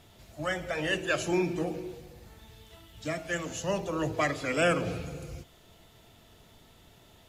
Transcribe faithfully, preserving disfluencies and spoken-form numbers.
cuentan este asunto, ya que nosotros los parceleros